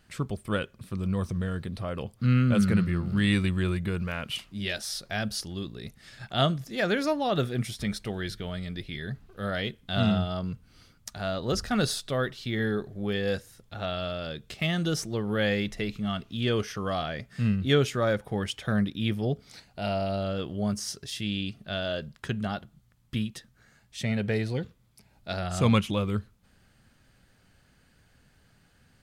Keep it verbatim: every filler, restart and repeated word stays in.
triple threat for the North American title. Mm. That's going to be a really, really good match. Yes, absolutely. Um, yeah, there's a lot of interesting stories going into here. All right. Mm. Um, uh, let's kind of start here with uh, Candice LeRae taking on Io Shirai. Mm. Io Shirai, of course, turned evil uh, once she uh, could not beat Shayna Baszler. Um, so much leather.